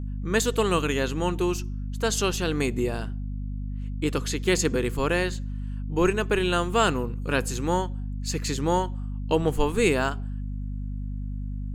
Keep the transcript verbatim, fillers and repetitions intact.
μέσω των λογαριασμών τους στα social media. Οι τοξικές συμπεριφορές μπορεί να περιλαμβάνουν ρατσισμό, σεξισμό, ομοφοβία,